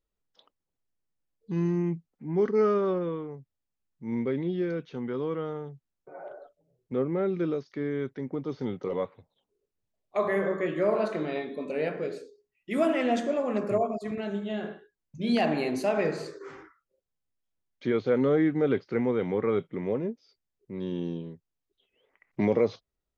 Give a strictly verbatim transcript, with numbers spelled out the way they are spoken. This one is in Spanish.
Mm, morra vainilla, chambeadora, normal de las que te encuentras en el trabajo. Ok, ok, yo las que me encontraría, pues, igual en la escuela o en el Mm. trabajo, así una niña, niña bien, ¿sabes? Sí, o sea, no irme al extremo de morra de plumones, ni morra